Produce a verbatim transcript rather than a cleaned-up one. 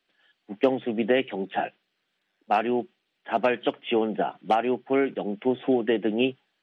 국경수비대 경찰, 마리우 자발적 지원자, 마리우폴 영토 수호대 등이